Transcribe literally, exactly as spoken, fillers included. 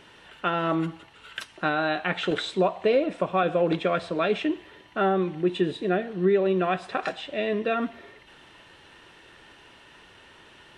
um, uh, actual slot there for high voltage isolation, um, which is, you know, really nice touch. And um,